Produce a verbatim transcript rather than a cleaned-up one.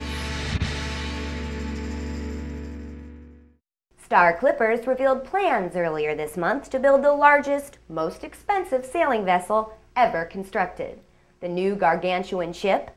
Star Clippers revealed plans earlier this month to build the largest, most expensive sailing vessel ever constructed. The new gargantuan ship,